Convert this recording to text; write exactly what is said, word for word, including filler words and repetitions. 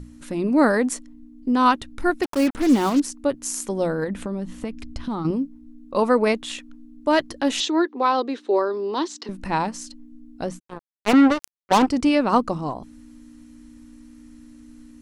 Profane words, not perfectly pronounced but slurred from a thick tongue, over which, but a short while before, must have passed a stupendous quantity of alcohol.